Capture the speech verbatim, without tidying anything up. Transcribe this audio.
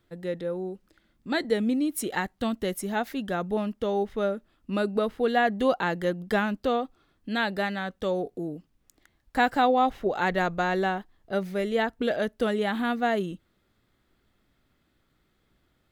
Geɖewo mede miniti atɔ̃ teti hafi Gabontɔwo ƒe megbeƒola do age gãtɔ na Ghanatɔwo o. Kaka woaƒo aɖaba la, evelia kple etɔ̃lia hã va yi.